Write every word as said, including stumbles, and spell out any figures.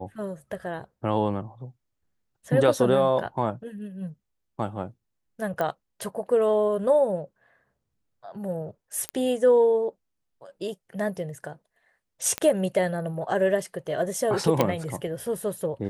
そう、だから、なるほど、なるほど。じゃあ、それこそそれは、なんか、はい、うんうんうん。はい、はい。なんか、チョコクロの、もう、スピード、い、なんていうんですか、試験みたいなのもあるらしくて、私はあ、受けてそうなんですか。ないんですけど、そうそうそ